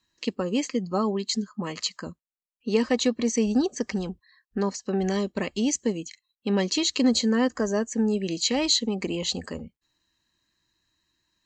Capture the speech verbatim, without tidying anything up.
повисли два уличных мальчика. Я хочу присоединиться к ним, но вспоминаю про исповедь, и мальчишки начинают казаться мне величайшими грешниками.